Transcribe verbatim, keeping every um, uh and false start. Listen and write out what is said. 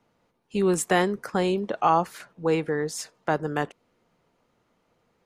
He was then claimed off waivers by the Metro.